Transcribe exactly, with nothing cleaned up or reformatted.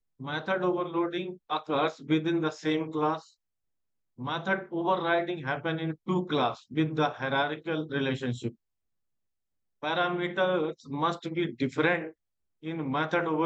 Method overloading occurs within the same class. Method overriding happen in two class with the hierarchical relationship. Parameters must be different in method